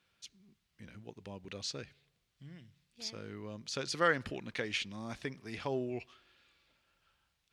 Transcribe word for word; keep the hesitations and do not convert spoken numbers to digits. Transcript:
you know, what the Bible does say. Mm. Yeah. So, um, so it's a very important occasion, and I think the whole